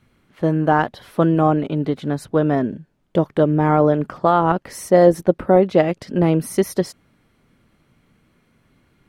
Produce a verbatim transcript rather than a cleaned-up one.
than that for non-Indigenous women. Doctor Marilyn Clark says the project, named Sister